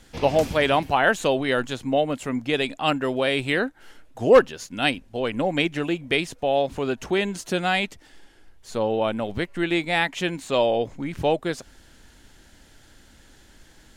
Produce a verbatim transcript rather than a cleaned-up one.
the home plate umpire, so we are just moments from getting underway here. Gorgeous night. Boy, no Major League Baseball for the Twins tonight, so uh, no Victory League action, so we focus